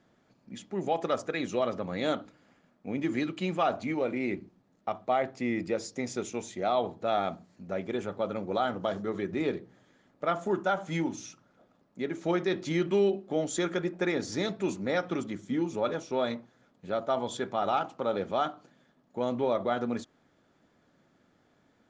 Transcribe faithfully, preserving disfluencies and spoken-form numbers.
Isso por volta das três horas da manhã, um indivíduo que invadiu ali a parte de assistência social da, da Igreja Quadrangular, no bairro Belvedere, para furtar fios. E ele foi detido com cerca de trezentos metros de fios, olha só, hein? Já estavam separados para levar, quando a Guarda Municipal